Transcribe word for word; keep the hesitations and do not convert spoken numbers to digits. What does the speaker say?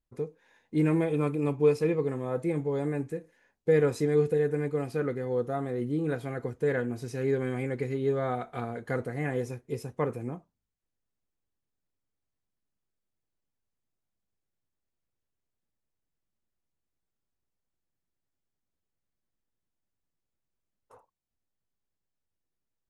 y no, me, no, no pude salir porque no me da tiempo, obviamente, pero sí me gustaría también conocer lo que es Bogotá, Medellín, la zona costera. No sé si ha ido, me imagino que se ha ido a, a Cartagena y esas, esas partes, ¿no?